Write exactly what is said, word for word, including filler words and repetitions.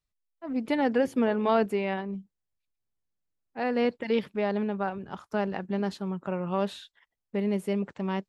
بيدينا درس من الماضي يعني. آه، اللي هي التاريخ بيعلمنا بقى من الأخطاء اللي قبلنا عشان ما نكررهاش. بيورينا ازاي المجتمعات